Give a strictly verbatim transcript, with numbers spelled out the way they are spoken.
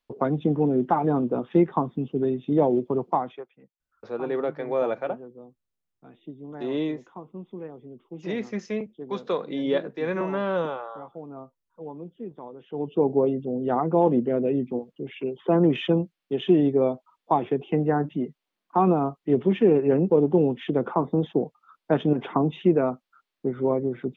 环境中的有大量的非抗生素的一些药物或者化学品。¿Es el libro acá en Guadalajara? Sí, sí, sí, sí, justo. Y tienen una... 然后呢，我们最早的时候做过一种牙膏里边的一种就是三氯生，也是一个化学添加剂。它呢也不是人或者动物吃的抗生素，但是呢长期的就是说就是